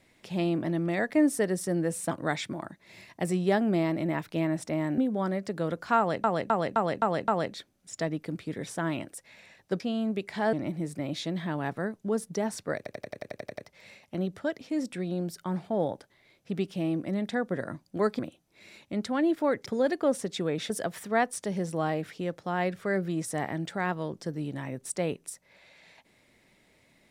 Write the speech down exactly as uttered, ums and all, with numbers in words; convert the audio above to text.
became an American citizen this summer, Rushmore. As a young man in Afghanistan, he wanted to go to college, college, college, college, college, study computer science. The teen, because in his nation, however, was desperate, and he put his dreams on hold. He became an interpreter, working me. In twenty fourteen, political situations of threats to his life, he applied for a visa and traveled to the United States.